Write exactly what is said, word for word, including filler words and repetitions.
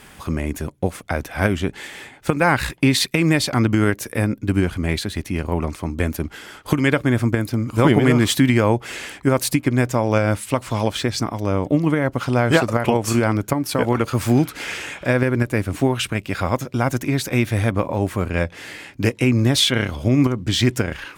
gemeente of uit Huizen. Vandaag is Eemnes aan de beurt en de burgemeester zit hier, Roland van Bentum. Goedemiddag meneer van Bentum, welkom in de studio. U had stiekem net al uh, vlak voor half zes naar alle onderwerpen geluisterd ja, waarover u aan de tand zou ja. worden gevoeld. Uh, we hebben net even een voorgesprekje gehad. Laat het eerst even hebben over uh, de Eemnesser hondenbezitter.